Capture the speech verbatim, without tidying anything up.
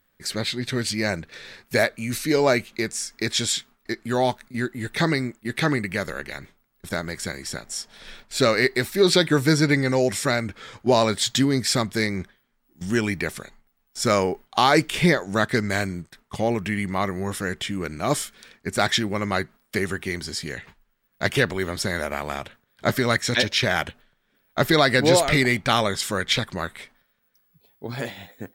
especially towards the end, that you feel like it's it's just it, you're all you're you're coming you're coming together again, if that makes any sense. So it, it feels like you're visiting an old friend while it's doing something really different. So I can't recommend Call of Duty Modern Warfare two enough. It's actually one of my favorite games this year. I can't believe I'm saying that out loud. I feel like such I, a Chad. I feel like I well, just paid eight dollars for a check mark. Well,